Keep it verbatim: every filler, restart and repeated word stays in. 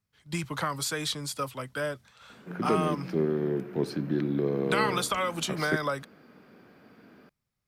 deeper conversations, stuff like that. Um, Darren, let's start off with you, man. Like,